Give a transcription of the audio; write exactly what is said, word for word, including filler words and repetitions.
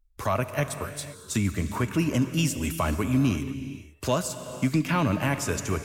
product experts, so you can quickly and easily find what you need. Plus, you can count on access to a